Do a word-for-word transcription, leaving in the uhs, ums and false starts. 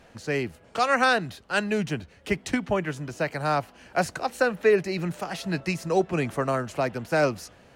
save. Conor Hand and Nugent kicked two pointers in the second half as Scotstoun failed to even fashion a decent opening for an orange flag themselves.